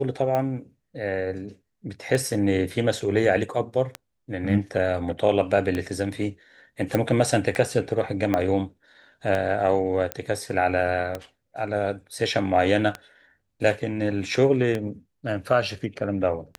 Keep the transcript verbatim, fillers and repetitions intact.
كل طبعا آه، بتحس ان في مسؤولية عليك اكبر، لان مم. انت مطالب بقى بالالتزام فيه. انت ممكن مثلا تكسل تروح الجامعة يوم، آه، او تكسل على على سيشن معينة، لكن الشغل ما ينفعش فيه الكلام دوت.